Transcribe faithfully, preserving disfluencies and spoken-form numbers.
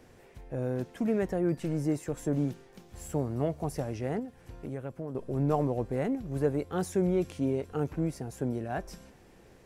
Euh, tous les matériaux utilisés sur ce lit sont non cancérigènes et ils répondent aux normes européennes. Vous avez un sommier qui est inclus, c'est un sommier latte.